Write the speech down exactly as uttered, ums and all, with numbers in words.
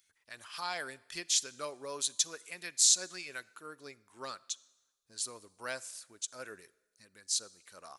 and higher in pitch the note rose until it ended suddenly in a gurgling grunt, as though the breath which uttered it had been suddenly cut off.